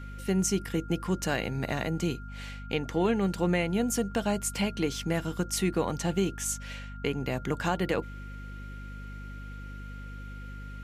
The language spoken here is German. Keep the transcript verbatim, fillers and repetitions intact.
Sigrid Nikutta im R N D. In Polen und Rumänien sind bereits täglich mehrere Züge unterwegs. Wegen der Blockade der